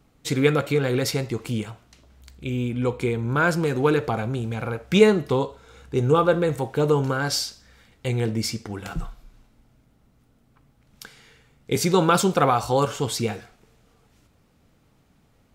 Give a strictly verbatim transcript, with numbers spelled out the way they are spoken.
sirviendo aquí en la iglesia de Antioquía. Y lo que más me duele para mí, me arrepiento de no haberme enfocado más en el discipulado. He sido más un trabajador social.